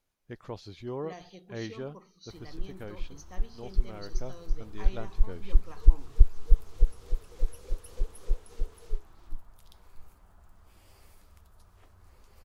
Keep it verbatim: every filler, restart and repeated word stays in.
It crosses Europe, Asia, the Pacific Ocean, North America, and the Atlantic Ocean.